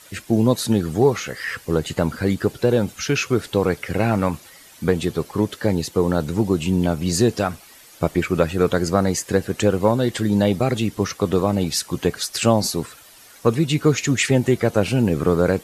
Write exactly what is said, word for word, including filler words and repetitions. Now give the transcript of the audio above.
W północnych Włoszech poleci tam helikopterem w przyszły wtorek rano. Będzie to krótka, niespełna dwugodzinna wizyta. Papież uda się do tak zwanej strefy czerwonej, czyli najbardziej poszkodowanej wskutek wstrząsów. Odwiedzi kościół świętej Katarzyny w Rovereto